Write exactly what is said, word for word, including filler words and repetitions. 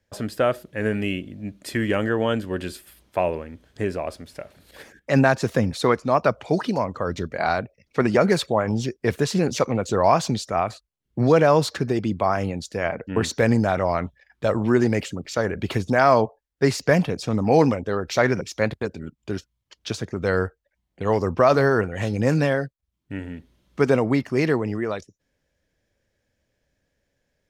awesome stuff. And then the two younger ones were just following his awesome stuff. And that's the thing. So it's not that Pokemon cards are bad. For the youngest ones, if this isn't something that's their awesome stuff, what else could they be buying instead mm. or spending that on that really makes them excited? Because now they spent it. So in the moment, they were excited. They spent it. They're, they're just like their, their older brother and they're hanging in there. Mm-hmm. But then a week later, when you realize